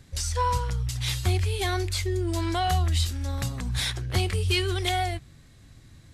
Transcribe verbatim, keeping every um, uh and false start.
So maybe I'm too emotional. Maybe you never